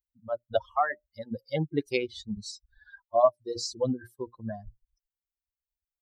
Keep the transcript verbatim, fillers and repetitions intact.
but the heart and the implications of this wonderful command.